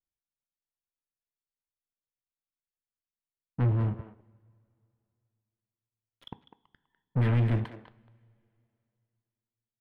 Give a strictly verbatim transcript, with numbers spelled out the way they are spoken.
اهم. جميل جدًا.